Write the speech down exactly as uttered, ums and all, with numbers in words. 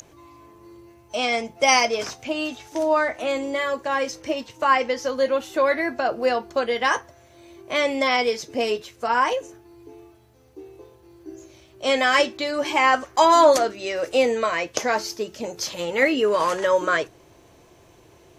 And that is page four. And now, guys, page five is a little shorter, but we'll put it up. And that is page five. And I do have all of you in my trusty container. You all know my